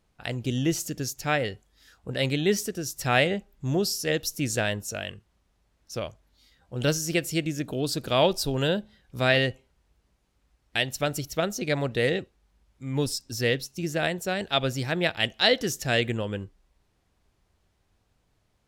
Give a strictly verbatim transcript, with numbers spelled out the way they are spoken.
ein gelistetes Teil. Und ein gelistetes Teil muss selbst designt sein. So. Und das ist jetzt hier diese große Grauzone, weil ein zwanzig zwanziger Modell muss selbst designt sein, aber sie haben ja ein altes Teil genommen.